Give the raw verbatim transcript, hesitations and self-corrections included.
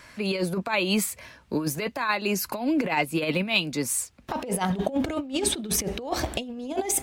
do país. Os detalhes com Graziele Mendes. Apesar do compromisso do setor, em Minas